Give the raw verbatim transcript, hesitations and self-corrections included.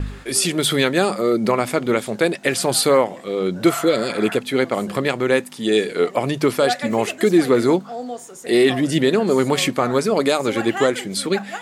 Si je me souviens bien, euh, dans la fable de La Fontaine, elle s'en sort euh, deux fois. Hein. Elle est capturée par une première belette qui est euh, ornithophage, qui mange que des oiseaux. Et elle lui dit, mais non, mais moi je suis pas un oiseau, regarde, j'ai des poils, je suis une souris.